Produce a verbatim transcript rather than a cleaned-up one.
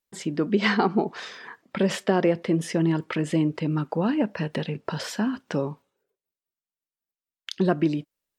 Sì, dobbiamo prestare attenzione al presente, ma guai a perdere il passato. L'abilità